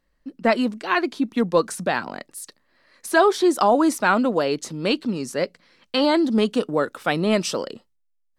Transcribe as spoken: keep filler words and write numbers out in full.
that you've got to keep your books balanced. So she's always found a way to make music and make it work financially.